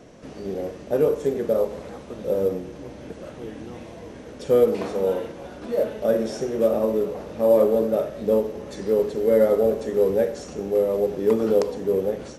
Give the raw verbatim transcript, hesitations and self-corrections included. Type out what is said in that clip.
You know, I don't think about um, terms or. Yeah. I just think about how the how I want that note to go to where I want it to go next and where I want the other note to go next.